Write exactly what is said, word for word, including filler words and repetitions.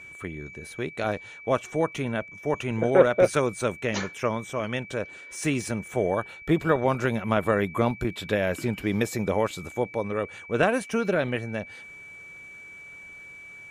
for you this week. I watched fourteen, fourteen more episodes of Game of Thrones, so I'm into season four. People are wondering, am I very grumpy today? I seem to be missing the horses, the football in the road. Well, that is true that I'm missing them.